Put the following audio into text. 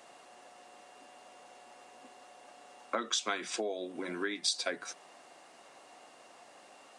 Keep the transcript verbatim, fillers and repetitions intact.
Oaks may fall when reeds take